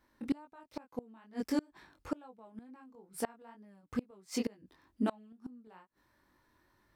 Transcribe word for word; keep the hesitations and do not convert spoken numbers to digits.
बिब्ला बाथ्राखौ मानोथो फोलावबावनो नांगौ जाब्लानो फैबावसिगोन नं होमब्ला